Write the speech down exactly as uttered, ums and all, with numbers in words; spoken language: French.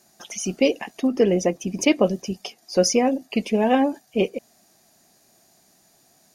participer à toutes les activités politiques, sociales, culturelles et